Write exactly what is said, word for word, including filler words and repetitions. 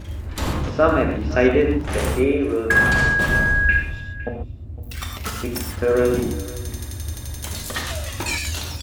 Some have decided that they will literally